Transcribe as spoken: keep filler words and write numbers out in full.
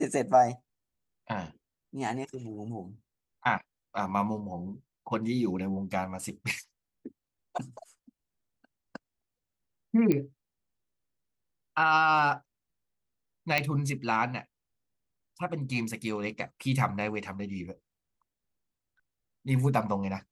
เสร็จเสร็จไปอ่าเนี่ยอันนี้คือมุมของผมอ่ะอ่ะมามุมของคนที่อยู่ในวงการมาสิบปีคืออ่านายทุนสิบล้านเนี่ยถ้าเป็นเกมสเกลเล็กอะพี่ทำได้เว้ยทำได้ดีด้วยนี่พูดตามตรงเลยนะ